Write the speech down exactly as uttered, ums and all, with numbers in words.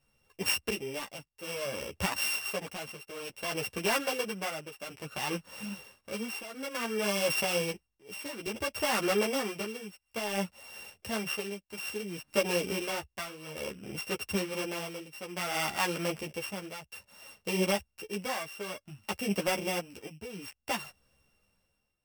spilla ett eh, pass som kanske står i ett träningsprogram eller du bara bestämt dig själv. Och då känner man eh, sig sugen på att träna men ändå lite, kanske lite sliten i, i löparstrukturerna eller liksom bara allmänt inte kände att det är rätt idag. Så att inte vara rädd att byta.